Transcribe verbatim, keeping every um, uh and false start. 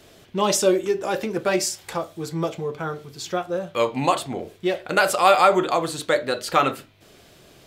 Nice, so I think the bass cut was much more apparent with the Strat there. Uh, much more. Yeah. And that's, I, I would I would suspect that's kind of